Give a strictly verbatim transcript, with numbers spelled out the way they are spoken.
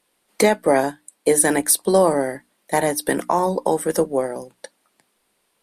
Deborah is an explorer that has been all over the world.